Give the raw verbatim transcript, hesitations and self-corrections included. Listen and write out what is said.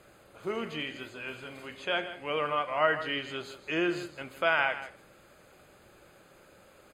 who Jesus is, and we check whether or not our Jesus is, in fact,